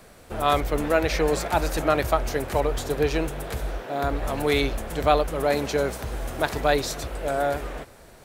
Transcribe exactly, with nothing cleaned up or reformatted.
I'm from Renishaw's Additive Manufacturing Products division, um, and we develop a range of metal-based uh,